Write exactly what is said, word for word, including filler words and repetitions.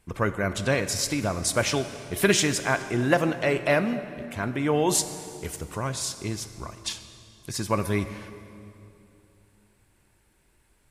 The programme today, it's a Steve Allen special. It finishes at eleven a m. It can be yours if the price is right. This is one of the